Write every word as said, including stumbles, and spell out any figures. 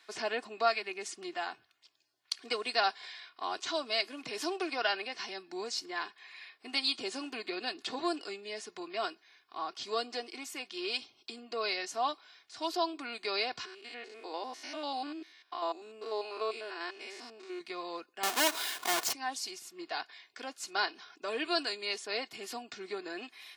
사를 공부하게 되겠습니다. 근데 우리가 어, 처음에 그럼 대성불교라는 게 과연 무엇이냐? 근데 이 대성불교는 좁은 의미에서 보면 어, 기원전 일 세기 인도에서 소성불교의 반대를 두고 새로운 어, 운동으로 일어난 대성불교라고 어, 칭할 수 있습니다. 그렇지만 넓은 의미에서의 대성불교는